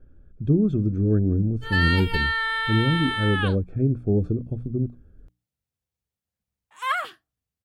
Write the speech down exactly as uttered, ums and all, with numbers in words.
The doors of the drawing room were thrown open, and Lady Arabella came forth and offered them